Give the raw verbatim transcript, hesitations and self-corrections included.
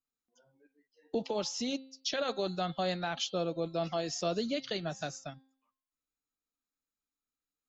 او پرسید چرا گلدانهای نقشدار و گلدانهای ساده یک قیمت هستند؟